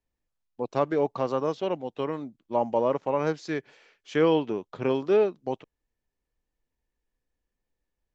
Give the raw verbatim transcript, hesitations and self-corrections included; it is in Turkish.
O tabii o kazadan sonra motorun lambaları falan hepsi şey oldu, kırıldı. Motor